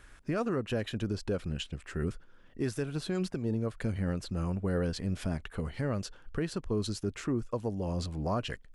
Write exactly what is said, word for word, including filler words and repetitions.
The other objection to this definition of truth is that it assumes the meaning of coherence known, whereas in fact coherence presupposes the truth of the laws of logic.